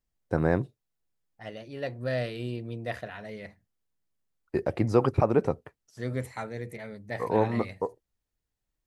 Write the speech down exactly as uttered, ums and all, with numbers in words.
تمام. هلاقي لك بقى ايه مين داخل عليا؟ اكيد زوجة حضرتك. زوجة حضرتي قامت داخلة ام عليا.